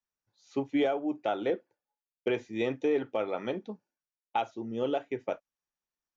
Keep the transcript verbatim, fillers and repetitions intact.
Sufi Abu Taleb, presidente del parlamento, asumió la jefatura.